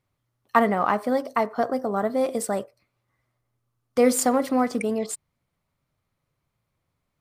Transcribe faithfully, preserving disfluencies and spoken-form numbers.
I don't know, I feel like I put, like, a lot of it is, like there's so much more to being yours